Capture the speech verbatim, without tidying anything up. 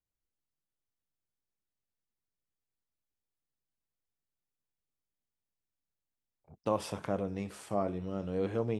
Nossa, cara, nem fale, mano. Eu realmente